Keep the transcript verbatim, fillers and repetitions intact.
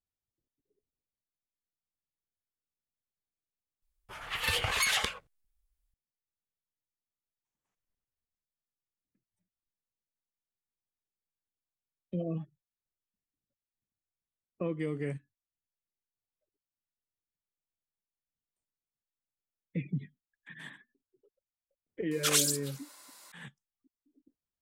Oh, oke oke. Iya iya iya.